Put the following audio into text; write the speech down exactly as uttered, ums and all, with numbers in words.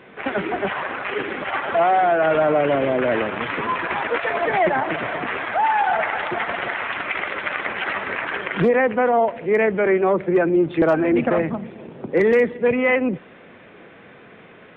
Ah, la la la la la la la. Direbbero, direbbero i nostri amici veramente, e l'esperienza